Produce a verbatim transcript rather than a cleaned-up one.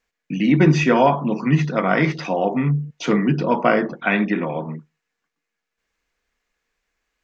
Lebensjahr noch nicht erreicht haben, zur Mitarbeit eingeladen.